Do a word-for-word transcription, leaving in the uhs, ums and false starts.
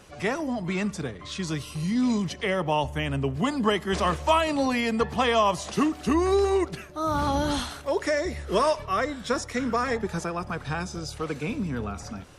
Gail won't be in today. She's a huge Airball fan, and the Windbreakers are finally in the playoffs. Toot toot! Uh... Okay, well, I just came by because I left my passes for the game here last night.